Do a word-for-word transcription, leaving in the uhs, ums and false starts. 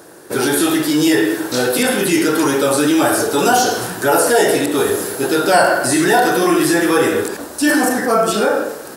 Это же все-таки не тех людей, которые там занимаются, это наша городская территория. Это та земля, которую взяли в аренду. Тихоновское кладбище, да?